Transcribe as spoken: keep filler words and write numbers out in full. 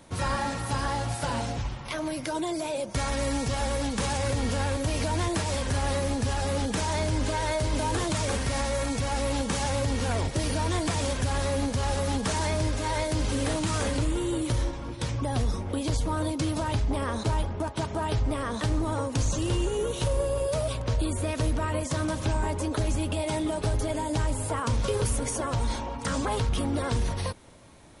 Fire, fire, fire, and we're gonna let it burn, burn, burn, burn. We're gonna let it burn, burn, burn, burn. Gonna let it burn, burn, burn, burn. We're gonna let it burn, burn, burn, burn. We don't wanna leave, no. We just wanna be right now, right, right, right now. And what we see is everybody's on the floor acting crazy, getting loco till the lights out. Music's on, I'm waking up.